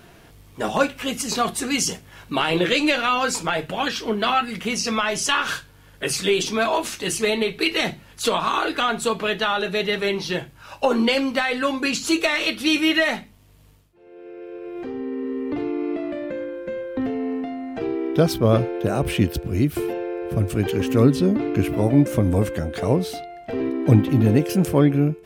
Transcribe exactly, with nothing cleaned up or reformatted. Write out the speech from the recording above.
Na, heute kriegt es noch zu wissen. Mein Ringe raus, mein Brosch und Nadelkissen, mein Sach. Es legt mir oft, es wär nicht bitte. So Hal ganz so brutale Wetterwünsche. Und nimm dein lumpisch Zigarett wie wieder. Das war der Abschiedsbrief von Friedrich Stolze, gesprochen von Wolfgang Kraus. Und in der nächsten Folge